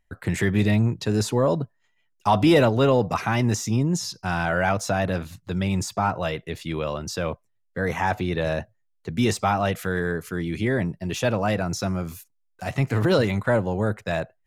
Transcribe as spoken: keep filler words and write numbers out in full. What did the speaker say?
contributing to this world, albeit a little behind the scenes uh, or outside of the main spotlight, if you will. And so very happy to to be a spotlight for for you here and, and to shed a light on some of, I think, the really incredible work that